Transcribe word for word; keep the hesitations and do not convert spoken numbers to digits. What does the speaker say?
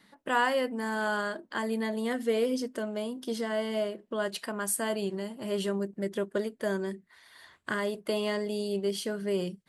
Praia na, ali na linha verde também, que já é pro lado de Camaçari, né? É região mu- metropolitana. Aí tem ali, deixa eu ver.